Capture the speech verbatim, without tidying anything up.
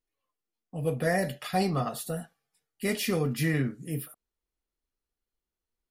of a bad paymaster, get your due if